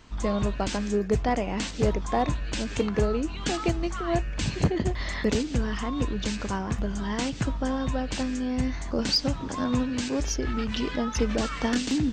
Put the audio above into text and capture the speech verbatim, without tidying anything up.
Jangan lupakan dulu getar ya, biar getar makin geli, makin nikmat. Beri belahan di ujung kepala, belai kepala batangnya, gosok dengan lembut si biji dan si batang.